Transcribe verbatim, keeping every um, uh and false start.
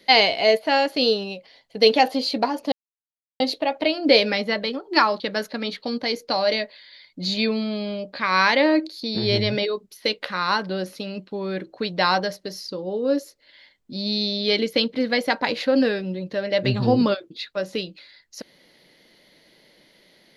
É, essa, assim, você tem que assistir bastante pra aprender, mas é bem legal, que é basicamente conta a história de um cara que ele é Uhum. meio obcecado, assim, por cuidar das pessoas, e ele sempre vai se apaixonando, então ele é bem Uhum. romântico, assim.